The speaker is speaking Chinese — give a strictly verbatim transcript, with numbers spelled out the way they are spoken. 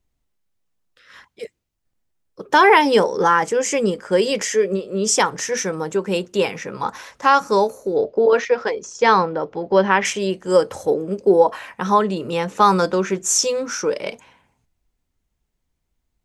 当然有啦，就是你可以吃，你你想吃什么就可以点什么。它和火锅是很像的，不过它是一个铜锅，然后里面放的都是清水。